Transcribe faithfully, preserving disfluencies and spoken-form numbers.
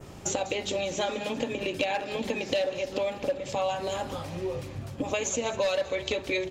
Saber de um exame, nunca me ligaram, nunca me deram retorno para me falar nada. Não vai ser agora, porque eu perdi